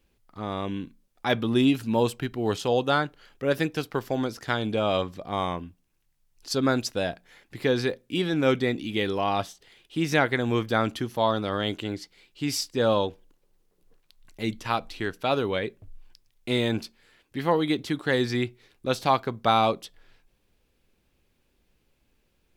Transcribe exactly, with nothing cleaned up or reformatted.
um, I believe most people were sold on. But I think this performance kind of um, cements that. Because even though Dan Ige lost, he's not going to move down too far in the rankings. He's still a top-tier featherweight. And before we get too crazy, let's talk about